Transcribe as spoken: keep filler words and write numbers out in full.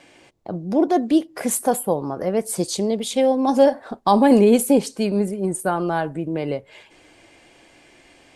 Burada bir kıstas olmalı. Evet, seçimli bir şey olmalı ama neyi seçtiğimizi insanlar bilmeli.